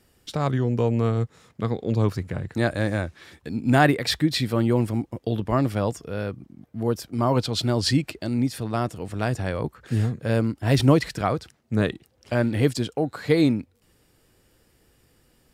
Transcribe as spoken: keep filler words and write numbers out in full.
stadion dan uh, naar een onthoofding kijken. Ja, ja, ja. Na die executie van Johan van Oldenbarneveld uh, wordt Maurits al snel ziek en niet veel later overlijdt hij ook. Ja. Um, hij is nooit getrouwd. Nee. En heeft dus ook geen